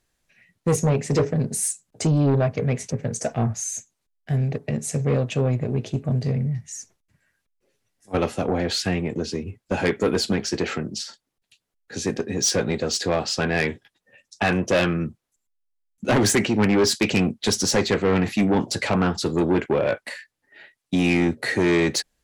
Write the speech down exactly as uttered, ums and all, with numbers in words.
this makes a difference to you like it makes a difference to us. And it's a real joy that we keep on doing this. I love that way of saying it, Lizzie. The hope that this makes a difference, because it, it certainly does to us, I know. And um, I was thinking when you were speaking, just to say to everyone, if you want to come out of the woodwork, you could